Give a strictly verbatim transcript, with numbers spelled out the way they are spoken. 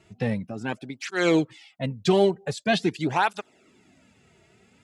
thing. It doesn't have to be true. And don't, especially if you have the